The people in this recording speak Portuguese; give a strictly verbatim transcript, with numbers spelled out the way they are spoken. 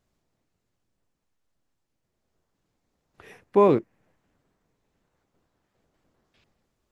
Pô,